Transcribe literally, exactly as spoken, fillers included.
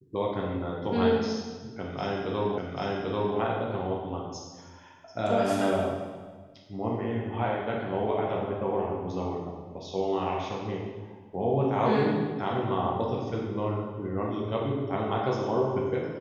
اللي هو كان توم إمم. هانكس، كان قايم بدور كان قايم بدور المحقق ده كان هو توم هانكس. تحفة. آآ المهم إيه، المحقق ده كان هو قاعد عمّال يدوّر على المزوّر ده، بس هو ما يعرفش هو مين، وهو تعامله إمم. تعامل مع بطل الفيلم اللي هو ليوناردو دي كابريو، اتعامل معاه كذا مرّة في الفيلم